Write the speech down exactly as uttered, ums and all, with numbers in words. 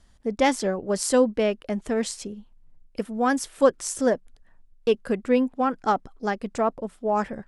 The desert was so big and thirsty. If one's foot slipped, it could drink one up like a drop of water.